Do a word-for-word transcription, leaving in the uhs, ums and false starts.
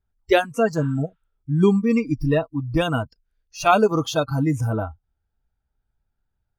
त्यांचा जन्म लुंबिनी इथल्या उद्यानात शालवृक्षाखाली झाला.